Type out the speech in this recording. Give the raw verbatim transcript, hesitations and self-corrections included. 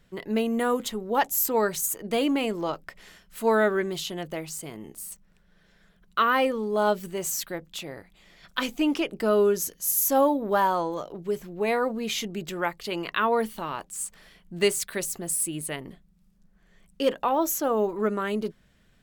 may know to what source they may look for a remission of their sins. I love this scripture. I think it goes so well with where we should be directing our thoughts this Christmas season. It also reminded